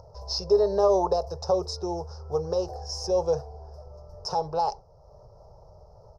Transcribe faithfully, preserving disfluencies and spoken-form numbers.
She didn't know that the toadstool would make silver turn black.